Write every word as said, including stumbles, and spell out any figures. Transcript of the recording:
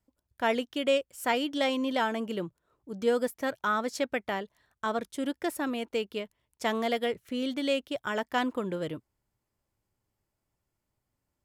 കളിക്കിടെ സൈഡ്‌ലൈനിലാണെങ്കിലും ഉദ്യോഗസ്ഥർ ആവശ്യപ്പെട്ടാൽ അവർ ചുരുക്കസമയത്തേക്ക് ചങ്ങലകൾ ഫീൽഡിലേക്ക് അളക്കാൻ കൊണ്ടുവരും.